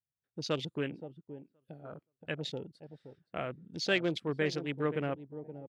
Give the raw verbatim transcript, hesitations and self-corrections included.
the subsequent uh, episodes. Uh, the segments were basically broken up